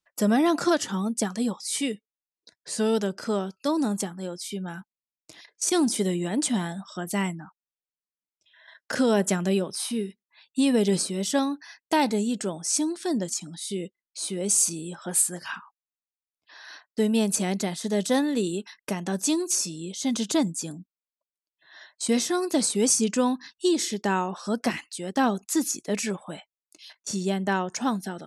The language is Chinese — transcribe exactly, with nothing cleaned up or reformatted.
怎么让课程讲得有趣？所有的课都能讲得有趣吗？兴趣的源泉何在呢？课讲得有趣，意味着学生带着一种兴奋的情绪学习和思考，对面前展示的真理感到惊奇甚至震惊。学生在学习中意识到和感觉到自己的智慧，体验到创造的